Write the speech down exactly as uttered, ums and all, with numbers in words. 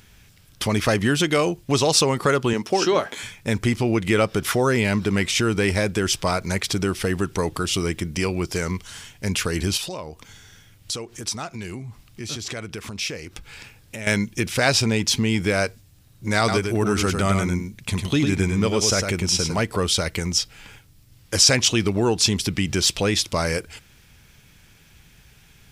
twenty-five years ago was also incredibly important. Sure. And people would get up at four a.m. to make sure they had their spot next to their favorite broker so they could deal with him and trade his flow. So it's not new. It's just got a different shape. And it fascinates me that now, now that, that orders, orders are done, done and completed, completed in, in milliseconds, milliseconds and microseconds, essentially the world seems to be displaced by it.